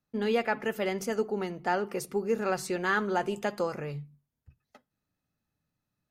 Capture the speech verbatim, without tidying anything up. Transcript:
no hi ha cap referència documental que es pugui relacionar amb la dita torre.